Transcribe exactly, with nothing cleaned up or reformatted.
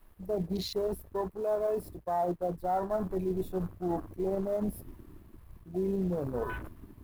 The dishes, popularized by the German television cook Clemens Wilmenrod.